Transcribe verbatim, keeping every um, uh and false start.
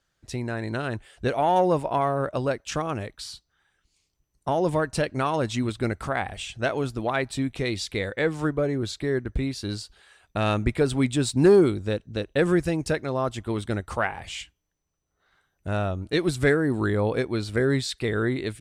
nineteen ninety-nine, that all of our electronics, all of our technology was going to crash. That was the Y two K scare. Everybody was scared to pieces um, because we just knew that that everything technological was going to crash. Um, it was very real. It was very scary. If